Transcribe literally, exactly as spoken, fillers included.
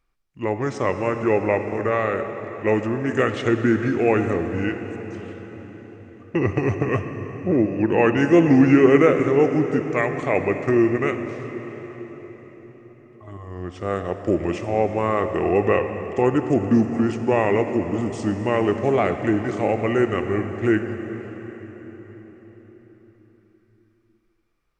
เราไม่สามารถยอมรับเขาได้เราจะไม่มีการใช้เบบี้ออยล์แถวนี้ โอ้คุณออยนี่ก็รู้เยอะนะแต่ว่าคุณติดตามข่าวบันเทิงนะเออใช่ครับผมชอบมากแต่ว่าแบบตอนที่ผมดูคริสบราวน์แล้วผมรู้สึกซึ้งมากเลยเพราะหลายเพลงที่เขาเอามาเล่นอ่ะมันเป็นเพลง